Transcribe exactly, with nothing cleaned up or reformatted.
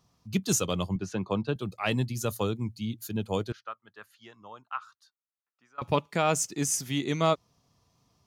gibt es aber noch ein bisschen Content und eine dieser Folgen, die findet heute statt mit der vier neun acht. Dieser Podcast ist wie immer